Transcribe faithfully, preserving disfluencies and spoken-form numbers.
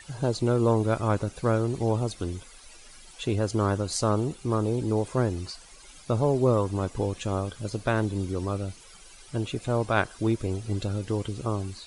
has no longer either throne or husband. She has neither son, money, nor friends. The whole world, my poor child, has abandoned your mother." And she fell back weeping into her daughter's arms.